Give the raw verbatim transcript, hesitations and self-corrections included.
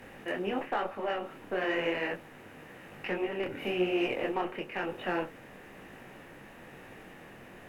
אני עושה health community multicultural